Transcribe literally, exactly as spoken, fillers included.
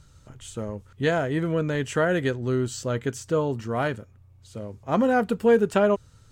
So yeah, even when they try to get loose, like it's still driving. So I'm going to have to play the title.